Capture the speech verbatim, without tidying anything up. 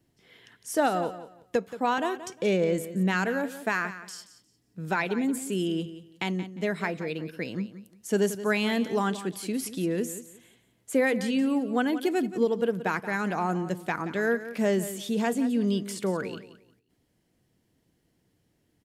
So the product is Matter of Fact Vitamin C and their hydrating cream. So this brand launched with two S K Us. Sarah, do you want to give a little bit of background on the founder? Because he has a unique story.